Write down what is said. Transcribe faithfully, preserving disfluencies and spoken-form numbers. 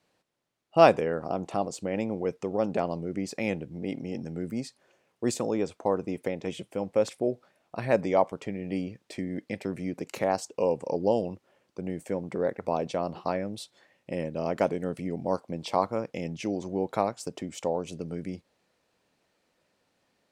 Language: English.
Hi there, I'm Thomas Manning with the Rundown on Movies and Meet Me in the Movies. Recently, as a part of the Fantasia Film Festival, I had the opportunity to interview the cast of Alone, the new film directed by John Hyams, and uh, I got to interview Mark Menchaca and Jules Wilcox, the two stars of the movie.